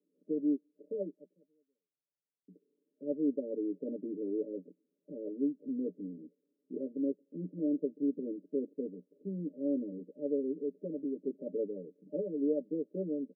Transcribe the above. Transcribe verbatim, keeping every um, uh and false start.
It is quite a couple of days. Everybody is going to be here. We have uh, recommissioning. You have the most influential people in sports business, team owners, other, it's going to be a good couple of days. Oh, we have Bill Simmons